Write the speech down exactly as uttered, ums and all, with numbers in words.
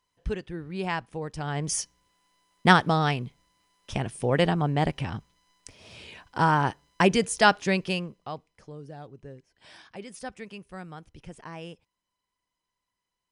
Put it through rehab four times. Not mine. Can't afford it. I'm on Medi-Cal. Uh, I did stop drinking. I'll close out with this. I did stop drinking for a month because I